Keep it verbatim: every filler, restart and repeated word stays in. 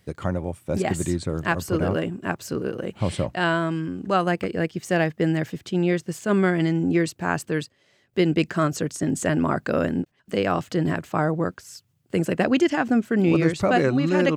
the carnival festivities yes, are, absolutely, are put out? Absolutely. How so? Um, well, like like you've said, I've been there fifteen years this summer, and in years past, there's been big concerts in San Marco, and they often had fireworks, things like that. We did have them for New well, Year's, but we've had a